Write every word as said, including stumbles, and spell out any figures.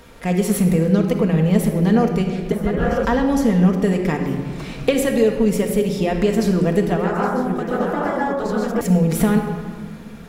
Calle sesenta y dos Norte con Avenida Segunda Norte, de Los Álamos en el norte de Cali. El servidor judicial se dirigía a pie hacia su lugar de trabajo. Se movilizaban